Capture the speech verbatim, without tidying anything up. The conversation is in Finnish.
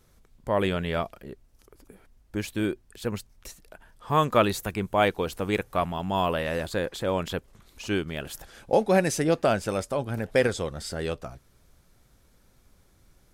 paljon ja pystyy semmoista hankalistakin paikoista virkkaamaan maaleja ja se, se on se syy mielestä. Onko hänessä jotain sellaista, onko hänen persoonassaan jotain?